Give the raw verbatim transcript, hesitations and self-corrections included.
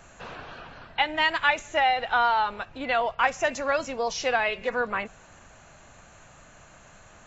And then I said, um, you know, I said to Rosie, well, should I give her my